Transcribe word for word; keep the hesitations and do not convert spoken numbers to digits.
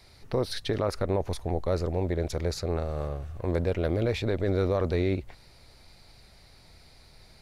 Toți ceilalți care nu au fost convocați rămân, bineînțeles, în, în vederile mele și depinde doar de ei